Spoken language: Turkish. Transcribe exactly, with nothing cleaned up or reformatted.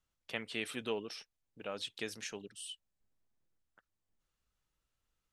Hem keyifli de olur. Birazcık gezmiş oluruz.